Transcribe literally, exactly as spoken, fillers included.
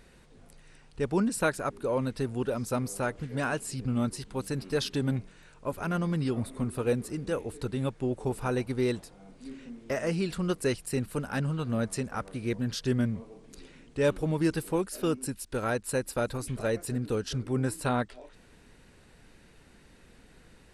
Der Bundestagsabgeordnete wurde am Samstag mit mehr als siebenundneunzig Prozent der Stimmen auf einer Nominierungskonferenz in der Ofterdinger Burghofhalle gewählt. Er erhielt hundertsechzehn von hundertneunzehn abgegebenen Stimmen. Der promovierte Volkswirt sitzt bereits seit zweitausenddreizehn im Deutschen Bundestag.